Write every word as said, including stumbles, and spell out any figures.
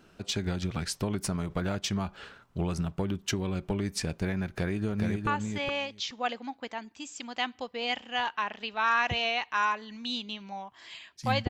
gađala ih stolicama i upaljačima, ulaz na poljud čuvala je policija, trener Cariglio nije... Pa se ci vuole comunque tantissimo tempo per arrivare al minimo. Poi